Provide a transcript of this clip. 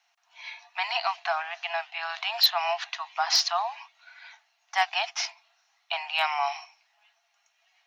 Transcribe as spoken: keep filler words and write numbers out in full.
Many of the original buildings were moved to Barstow, Daggett, and Yarmouth.